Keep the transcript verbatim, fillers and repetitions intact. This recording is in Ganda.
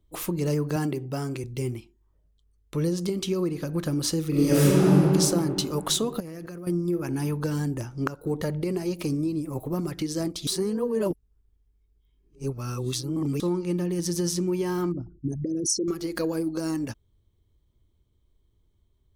okufugira Uganda ebbanga eddene. Pulezidenti Yoweri Kaguta Museveni yafuna omukisa nti okusooka yayagalwa nnyo bannayuganda nga kw'otadde naye kennyini okubamatiza nti seenowera ensonga endala ezize zimuyamba naddala ssemateeka wa Uganda.